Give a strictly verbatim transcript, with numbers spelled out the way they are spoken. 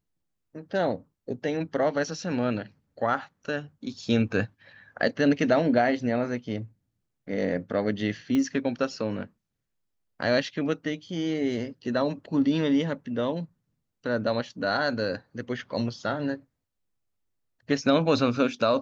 Então, eu tenho prova essa semana, quarta e quinta. Aí tendo que dar um gás nelas aqui. É prova de física e computação, né? Aí eu acho que eu vou ter que, que dar um pulinho ali rapidão pra dar uma estudada, depois almoçar, né? Porque senão, pô, se eu não for estudar,